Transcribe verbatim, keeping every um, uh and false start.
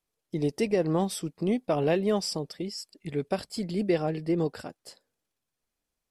Il est également soutenu par l'Alliance centriste et le Parti libéral-démocrate.